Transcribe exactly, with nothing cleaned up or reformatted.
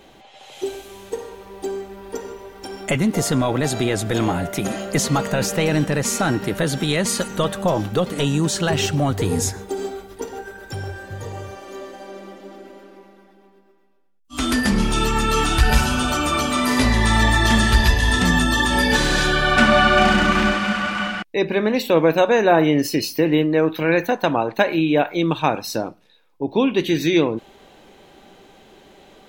Qegħdin tisimgħu l-S B S bil-Malti. Isma' aktar stejjer interessanti f' s b s dot com dot a u slash Maltese. Il-Prim Ministru Robert Abela jinsisti li n-newtralità ta' Malta hija imħarsa u kull deċiżjoni